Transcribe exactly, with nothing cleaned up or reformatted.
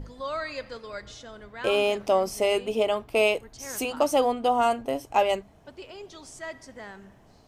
Entonces dijeron que cinco segundos antes habían